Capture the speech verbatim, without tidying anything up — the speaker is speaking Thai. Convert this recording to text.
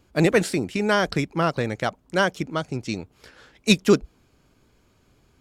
อันนี้เป็นสิ่งที่น่าคิดมากเลยนะครับน่าคิดมากจริงๆอีกจุด